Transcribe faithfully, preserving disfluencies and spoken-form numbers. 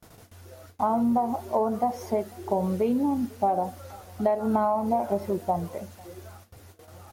Ambas ondas se combinan para dar una onda resultante.